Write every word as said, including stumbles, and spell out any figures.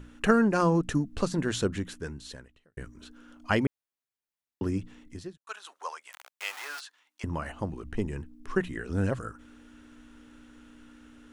Turn now to pleasanter subjects than sanitariums. I mean, is as good as well again, and is, in my humble opinion, prettier than ever.